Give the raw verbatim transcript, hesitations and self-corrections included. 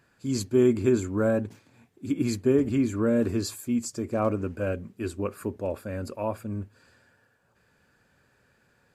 He's big, his red, he's big, he's red, his feet stick out of the bed is what football fans often